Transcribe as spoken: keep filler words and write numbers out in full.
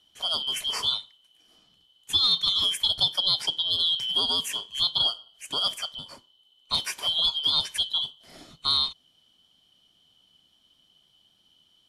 Pořád poslušná. Celá ta registratelka má připomínat dvě věci. Za prvé, jste akceptních. Pak jste hlavně štětí. A